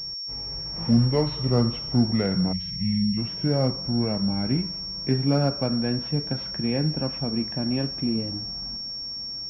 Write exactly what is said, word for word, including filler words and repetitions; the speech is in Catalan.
Un dels grans problemes en la indústria del programari és la dependència que es crea entre el fabricant i el client.